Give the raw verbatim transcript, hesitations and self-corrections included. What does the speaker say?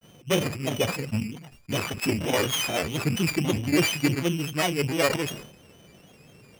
Я хочу больше, я хочу, чтобы больше незнания было просто.